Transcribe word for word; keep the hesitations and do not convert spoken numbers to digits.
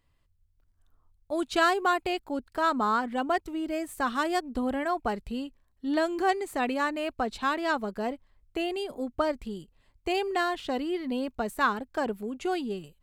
ઊંચાઈ માટે કૂદકામાં, રમતવીરે સહાયક ધોરણો પરથી લંઘન સળિયાને પછાડ્યા વગર તેની ઉપરથી તેમના શરીરને પસાર કરવું જોઈએ.